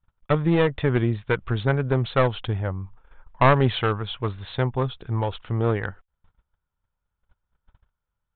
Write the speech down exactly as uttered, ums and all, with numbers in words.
Of the activities that presented themselves to him, army service was the simplest and most familiar.